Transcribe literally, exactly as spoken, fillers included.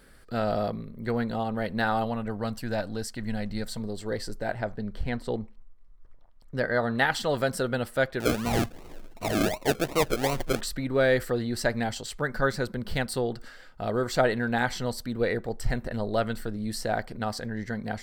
um, going on right now. I wanted to run through that list, give you an idea of some of those races that have been canceled. There are national events that have been affected right now. Uh, Open Cup at Lawrenceburg Speedway for the U S A C National Sprint Cars has been canceled. Uh, Riverside International Speedway April tenth and eleventh for the U S A C N O S Energy Drink National